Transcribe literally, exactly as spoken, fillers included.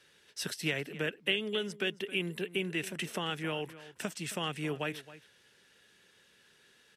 sixty-eight. But England's bid to end, end their fifty-five-year-old, fifty-five-year wait